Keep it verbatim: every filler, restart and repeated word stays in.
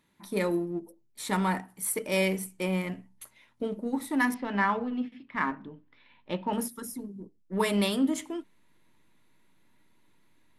que é o chama é, é Concurso Nacional Unificado. É como se fosse o, o Enem dos concursos.